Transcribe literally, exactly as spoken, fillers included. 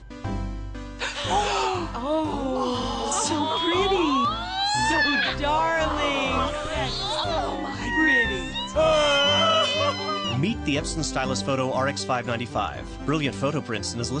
Oh, so pretty. So darling. So pretty. Meet the Epson Stylus Photo R X five ninety-five. Brilliant photo prints and is